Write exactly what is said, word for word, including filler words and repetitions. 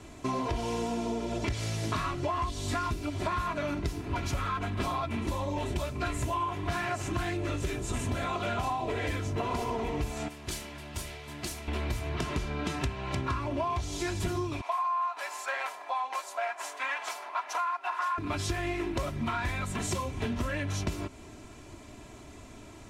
I walked out the pattern, I tried to garden close, but that swamp ass lingers, it's a smell that always goes. I walked into the bar, they said, "What was that stench?" I tried to hide my shame, but my ass was soaked and drenched.